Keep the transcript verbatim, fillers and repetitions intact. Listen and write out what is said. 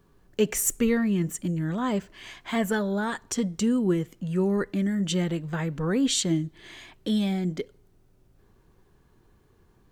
experience in your life has a lot to do with your energetic vibration and